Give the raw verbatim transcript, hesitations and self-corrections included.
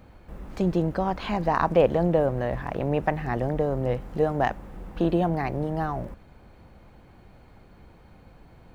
จริงๆก็แทบจะอัปเดตเรื่องเดิมเลยค่ะยังมีปัญหาเรื่องเดิมเลยเรื่องแบบพี่ที่ทำงานงี่เง่า